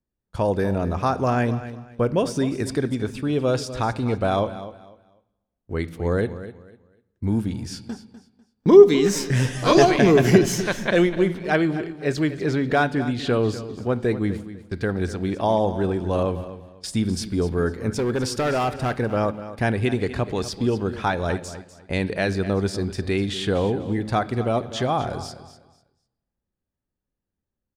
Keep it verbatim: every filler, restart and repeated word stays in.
called in on the hotline, but mostly it's going to be the three of us talking about, wait for it, movies. Movies? I love movies. And we, we, I mean, as we've as we've gone through these shows, one thing we've determined is that we all really love Steven Spielberg, and so we're going to start off talking about kind of hitting a couple of Spielberg highlights. And as you'll notice in today's show, we're talking about Jaws.